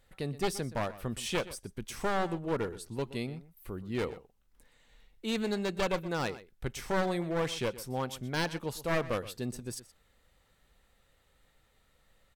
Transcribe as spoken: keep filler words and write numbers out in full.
and disembark from ships that patrol the waters looking for you. Even in the dead of night, patrolling warships launch magical starbursts into the